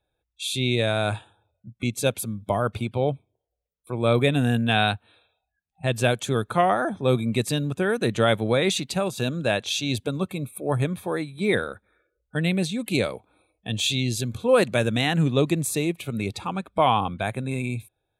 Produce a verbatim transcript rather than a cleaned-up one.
She uh, beats up some bar people for Logan and then uh, heads out to her car. Logan gets in with her. They drive away. She tells him that she's been looking for him for a year. Her name is Yukio, and she's employed by the man who Logan saved from the atomic bomb back in the